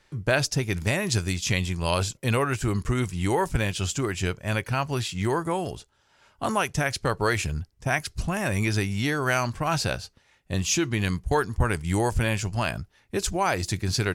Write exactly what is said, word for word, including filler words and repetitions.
best take advantage of these changing laws in order to improve your financial stewardship and accomplish your goals. Unlike tax preparation, tax planning is a year-round process and should be an important part of your financial plan. It's wise to consider